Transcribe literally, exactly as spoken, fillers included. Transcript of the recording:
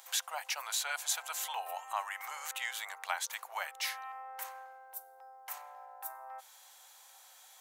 Scratch on the surface of the floor are removed using a plastic wedge.